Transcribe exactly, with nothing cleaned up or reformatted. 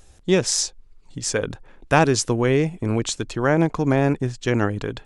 "Yes," he said, "that is the way in which the tyrannical man is generated.